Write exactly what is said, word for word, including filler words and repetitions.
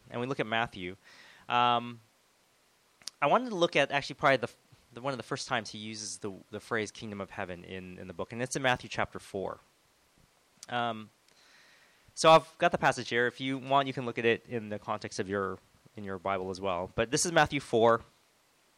and we look at Matthew, um, I wanted to look at actually probably the, the one of the first times he uses the the phrase "kingdom of heaven" in, in the book, and it's in Matthew chapter four. Um, so I've got the passage here. If you want, you can look at it in the context of your in your Bible as well. But this is Matthew four,